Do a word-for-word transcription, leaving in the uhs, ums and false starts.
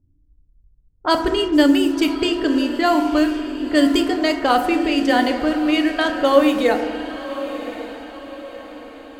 अपनी नमीं चिट्टी कमीजा उप्पर गलती कन्नै काफी पेई जाने पर मेरा नां कौ होई गया।